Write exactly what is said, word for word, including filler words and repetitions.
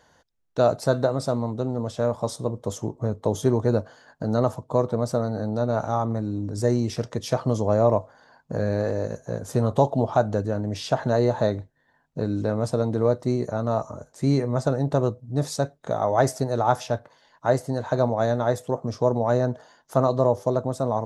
ت- تصدق مثلا من ضمن مشاريع خاصة بالتصو- بالتوصيل وكده، ان انا فكرت مثلا ان انا اعمل زي شركة شحن صغيرة، آه، آه، في نطاق محدد، يعني مش شحن اي حاجة. ال- مثلا دلوقتي انا في مثلا انت بت- نفسك او عايز تنقل عفشك، عايز تنقل حاجة معينة، عايز تروح مشوار معين، فانا اقدر اوفر لك مثلا